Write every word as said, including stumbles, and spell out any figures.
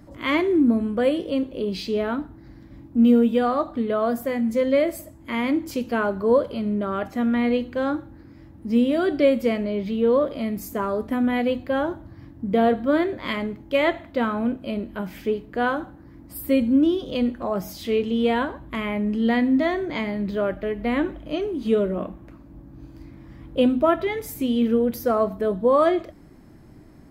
and Mumbai in Asia, New York, Los Angeles and Chicago in North America, Rio de Janeiro in South America, Durban and Cape Town in Africa, Sydney in Australia, and London and Rotterdam in Europe. Important sea routes of the world.